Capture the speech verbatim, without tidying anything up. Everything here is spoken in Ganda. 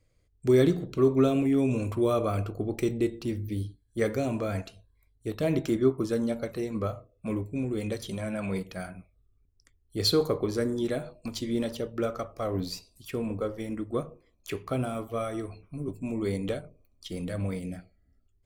Bwe yali ku pulogulaamu y'omuntu w'abantu ku Bukedde T V yagamba nti yatandika eby'okuzannya katemba mu lukumi lwenda kinaana mu etaano. Yasooka kuzannyira mu kibiina kya Black Pearls eky'Omugava Endugwa kyokka n'avaayo mu lukumi lwenda kyenda mu ena.